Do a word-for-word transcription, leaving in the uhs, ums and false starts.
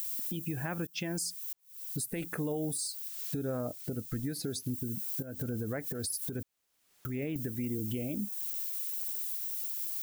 if you have the chance to stay close to the to the producers and to the, uh, to the directors to the, create the video game,